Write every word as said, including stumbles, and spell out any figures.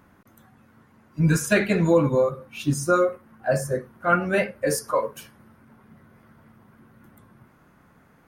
In the Second World War she served as a convoy escort.